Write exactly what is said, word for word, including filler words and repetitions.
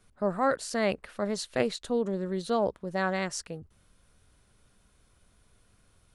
Her heart sank, for his face told her the result without asking.